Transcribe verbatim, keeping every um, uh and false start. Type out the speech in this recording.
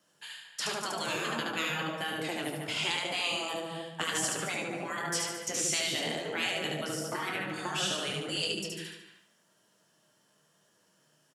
talked a little bit about the kind of pending uh, Supreme Court decision, right, that was already partially leaked.